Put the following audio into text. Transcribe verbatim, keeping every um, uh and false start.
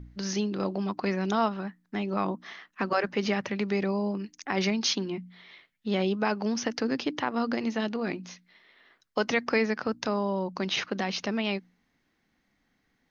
introduzindo alguma coisa nova, né? Igual agora o pediatra liberou a jantinha. E aí bagunça tudo que estava organizado antes. Outra coisa que eu tô com dificuldade também é